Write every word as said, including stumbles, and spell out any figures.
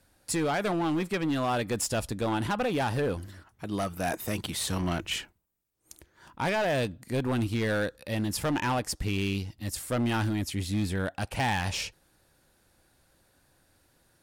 To either one, we've given you a lot of good stuff to go on. How about a Yahoo? I'd love that. Thank you so much. I got a good one here, and it's from Alex P. It's from Yahoo Answers user Akash.